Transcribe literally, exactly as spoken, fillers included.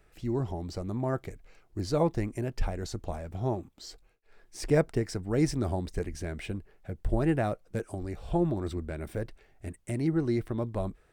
fewer homes on the market, resulting in a tighter supply of homes. Skeptics of raising the homestead exemption have pointed out that only homeowners would benefit, and any relief from a bump